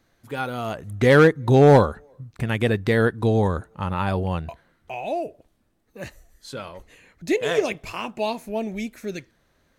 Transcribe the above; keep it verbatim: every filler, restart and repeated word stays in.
We've got uh, Derek Gore. Can I get a Derek Gore on aisle one? Oh. So. Didn't hey. he like pop off one week for the